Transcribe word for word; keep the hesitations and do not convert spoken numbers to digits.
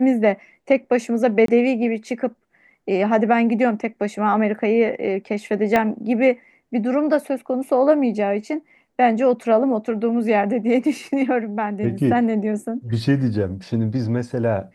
Biz de tek başımıza bedevi gibi çıkıp e, hadi ben gidiyorum tek başıma Amerika'yı e, keşfedeceğim gibi bir durum da söz konusu olamayacağı için bence oturalım oturduğumuz yerde diye düşünüyorum ben Deniz. Peki Sen ne diyorsun? bir şey diyeceğim. Şimdi biz mesela